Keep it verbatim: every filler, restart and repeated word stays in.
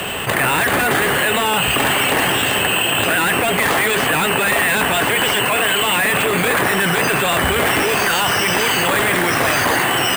Der Anfang ist immer, der Anfang ist Bios lang, weil er pazifische Kolle immer halt so mit in der Mitte, so ab fünf Minuten, acht Minuten, neun Minuten.